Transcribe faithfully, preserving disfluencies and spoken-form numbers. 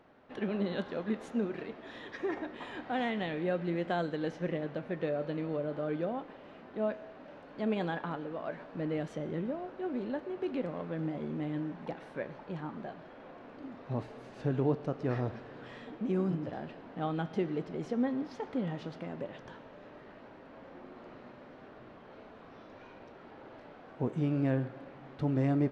Tror ni att jag har blivit snurrig? ah, nej, nej, vi har blivit alldeles för rädda för döden i våra dagar. Jag, jag, jag menar allvar med det jag säger. Jag, jag vill att ni begraver mig med en gaffel i handen. Ja, förlåt att jag... Ni undrar. Ja, naturligtvis. Ja, men sätt er här så ska jag berätta. Och Inger tog med mig